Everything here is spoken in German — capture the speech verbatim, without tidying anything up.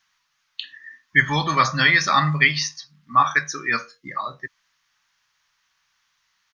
Bevor du was Neues anbrichst, mache zuerst die alte.